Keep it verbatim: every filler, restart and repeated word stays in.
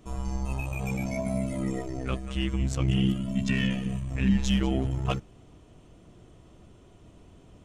럭키 금성이 이제 엘지로 바